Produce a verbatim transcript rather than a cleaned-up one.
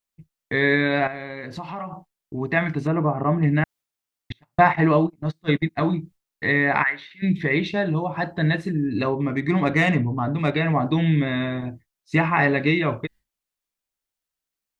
آه، صحراء، وتعمل تزلج على الرمل هناك. بقى حلو قوي، ناس طيبين قوي. آه، عايشين في عيشه اللي هو حتى الناس اللي لو ما بيجي لهم اجانب، هم عندهم اجانب وعندهم آه، سياحه علاجيه وكده.